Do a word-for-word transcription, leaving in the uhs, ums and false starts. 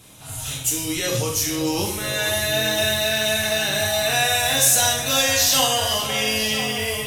توی هجوم سنگای شامی